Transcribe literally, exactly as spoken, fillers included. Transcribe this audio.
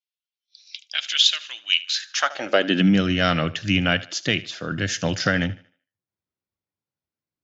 After several weeks, Truck invited Emiliano to the United States for additional training.